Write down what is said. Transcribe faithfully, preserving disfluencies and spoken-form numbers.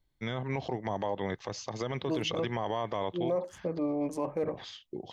إننا بنخرج مع بعض ونتفسح زي ما أنت قلت، مش قاعدين بالظبط، مع بعض على طول. نفس الظاهرة.